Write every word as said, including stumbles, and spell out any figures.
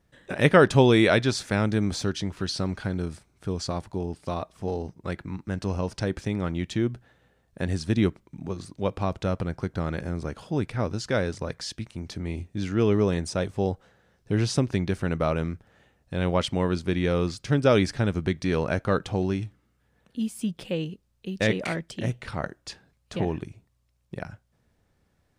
Eckhart Tolle, I just found him searching for some kind of philosophical, thoughtful, like mental health type thing on YouTube. And his video was what popped up, and I clicked on it, and I was like, holy cow, this guy is like speaking to me. He's really, really insightful. There's just something different about him. And I watched more of his videos. Turns out he's kind of a big deal. Eckhart Tolle. E C K H A R T. Eckhart Tolle. Yeah. yeah.